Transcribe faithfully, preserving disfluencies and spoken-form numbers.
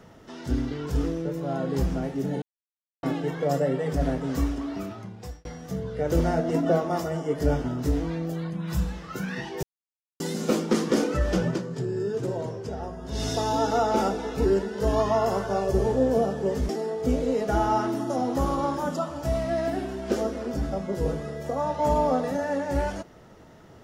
ก็มาเรียนสายยืนติดต่อได้ได้ขนาดนี้กรุณาติดต่อมาใหม่อีกครั้งคือดอกจำปายืนรอเข้ารั้วกลมที่ด่านต่อมาช่องเน้นคนตำรวจต่อมอเน้น